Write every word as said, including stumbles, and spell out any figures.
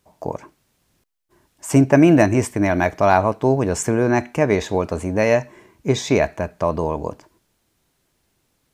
Kor. Szinte minden hisztinél megtalálható, hogy a szülőnek kevés volt az ideje, és sietette a dolgot.